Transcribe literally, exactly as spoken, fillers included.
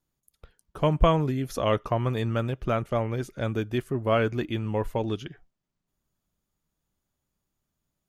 Compound leaves are common in many plant families and they differ widely in morphology.